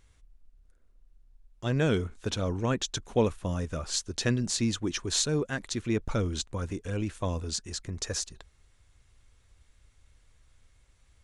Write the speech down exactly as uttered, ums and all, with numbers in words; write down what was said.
I know that our right to qualify thus the tendencies which were so actively opposed by the early fathers is contested.